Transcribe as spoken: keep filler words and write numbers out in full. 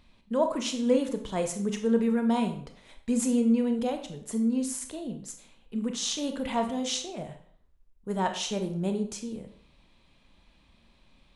Nor could she leave the place in which Willoughby remained, busy in new engagements and new schemes, in which she could have no share, without shedding many tears.